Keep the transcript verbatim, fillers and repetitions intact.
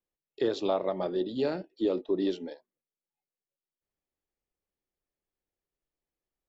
És la ramaderia i el turisme.